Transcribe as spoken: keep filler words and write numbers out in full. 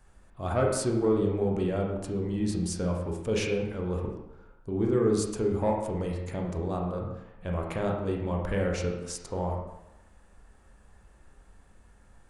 I hope Sir William will be able to amuse himself with fishing a little. The weather is too hot for me to come to London, and I can't leave my parish at this time.